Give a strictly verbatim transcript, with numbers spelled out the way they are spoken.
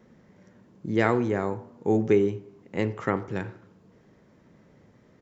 Llao Llao Obey and Crumpler